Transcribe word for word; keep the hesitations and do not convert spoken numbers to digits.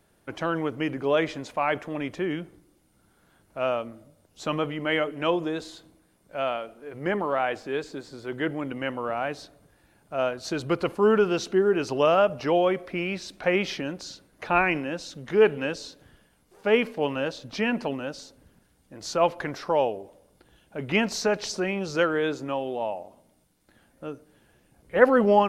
Turn with me to Galatians five twenty-two. Um, some of you may know this, uh, memorize this. This is a good one to memorize. Uh, it says, "But the fruit of the Spirit is love, joy, peace, patience, kindness, goodness, faithfulness, gentleness, and self-control. Against such things there is no law." Uh, everyone